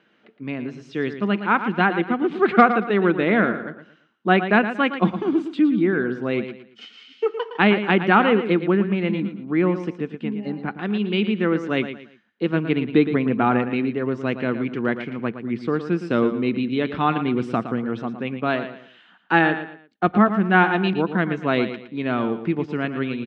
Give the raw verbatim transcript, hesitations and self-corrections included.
man, this is serious. But like after that, they probably forgot that they were there. Like that's like almost two years. Like I, I doubt it, it would have made any real significant impact. I mean, maybe there was like, if I'm getting big-brained about it, maybe there was like a redirection of like resources. So maybe the economy was suffering or something. But uh, apart from that, I mean, war crime is like, you know, people surrendering